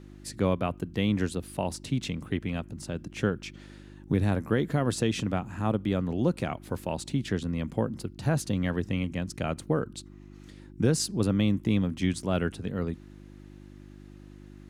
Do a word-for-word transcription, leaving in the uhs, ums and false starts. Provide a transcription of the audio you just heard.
ago about the dangers of false teaching creeping up inside the church. We'd had a great conversation about how to be on the lookout for false teachers and the importance of testing everything against God's words. This was a main theme of Jude's letter to the early